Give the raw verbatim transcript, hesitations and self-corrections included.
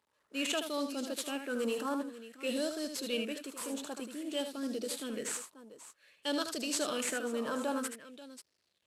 Die Schaffung von Verzweiflung in Iran gehöre zu den wichtigsten Strategien der Feinde des Landes. Er machte diese Äußerungen am Donnerstag